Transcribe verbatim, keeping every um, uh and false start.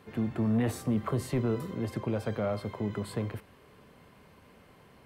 Du, du næsten i princippet, hvis det kunne lade sig gøre, så kunne du sænke